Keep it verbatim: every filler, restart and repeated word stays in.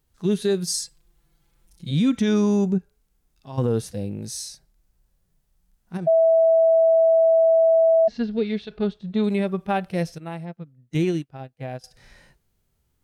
exclusives, YouTube, all those things. I'm This is what you're supposed to do when you have a podcast, and I have a daily podcast